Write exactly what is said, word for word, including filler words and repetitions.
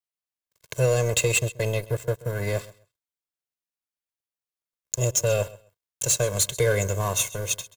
The Lamentations by Nigrapher Faria. It's, uh, decided wants to bury in the moss first.